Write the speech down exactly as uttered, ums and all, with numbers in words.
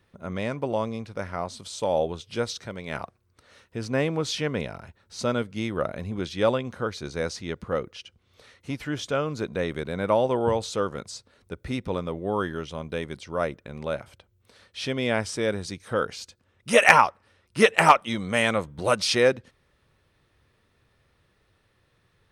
a man belonging to the house of Saul was just coming out. His name was Shimei, son of Gera, and he was yelling curses as he approached. He threw stones at David and at all the royal servants, the people and the warriors on David's right and left. Shimei said as he cursed, "Get out! Get out, you man of bloodshed!